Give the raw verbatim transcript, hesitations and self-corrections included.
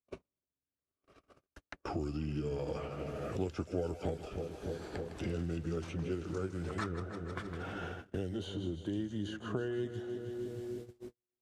for the uh, electric water pump, and maybe I can get it right in here. And this is a Davies Craig